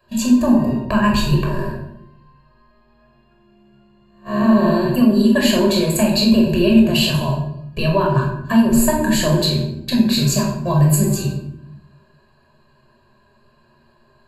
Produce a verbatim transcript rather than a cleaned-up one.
筋动骨扒皮补。啊，用一个手指在指点别人的时候，别忘了还有三个手指正指向我们自己。